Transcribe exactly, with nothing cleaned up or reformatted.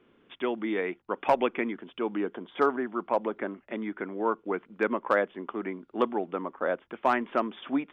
still be a Republican, you can still be a conservative Republican, and you can work with Democrats, including liberal Democrats, to find some sweet